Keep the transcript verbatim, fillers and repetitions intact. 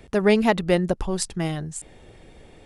The ring had been the postman's.